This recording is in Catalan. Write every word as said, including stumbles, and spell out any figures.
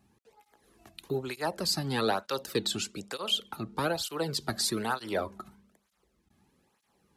Obligat a assenyalar tot fet sospitós, el pare surt a inspeccionar el lloc.